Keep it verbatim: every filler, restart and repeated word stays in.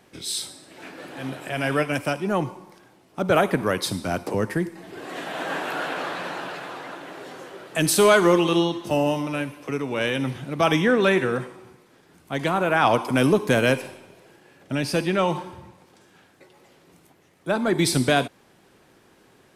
And, and I read it and I thought, you know, I bet I could write some bad poetry. And so I wrote a little poem and I put it away, and, and about a year later, I got it out and I looked at it and I said, you know, that might be some bad